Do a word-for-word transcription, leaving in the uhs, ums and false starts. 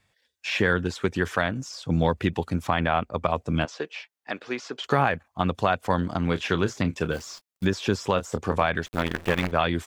Share this with your friends so more people can find out about the message. And please subscribe on the platform on which you're listening to this. This just lets the providers know you're getting value